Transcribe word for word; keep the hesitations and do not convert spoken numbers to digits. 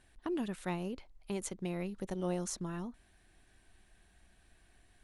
"I'm not afraid," answered Mary with a loyal smile.